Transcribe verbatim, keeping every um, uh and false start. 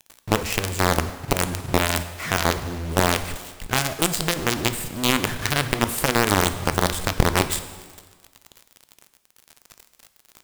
what shows are on, when, where, how, and why. Uh, incidentally, if you have been following me over the last couple of weeks,